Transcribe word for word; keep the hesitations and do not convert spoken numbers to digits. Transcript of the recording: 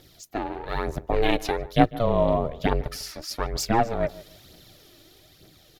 Заполняйте анкету, Яндекс с вами связывает.